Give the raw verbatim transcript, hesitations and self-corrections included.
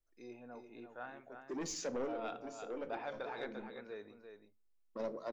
ايه هنا وفي ايه، فاهم. كنت لسه بقول لك كنت لسه بقول لك بحب الحاجات اللي بتكون زي دي. ما انا